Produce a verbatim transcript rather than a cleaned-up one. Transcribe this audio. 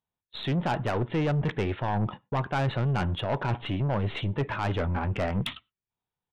選擇有遮陰的地方，或戴上能阻隔紫外線的太陽眼鏡。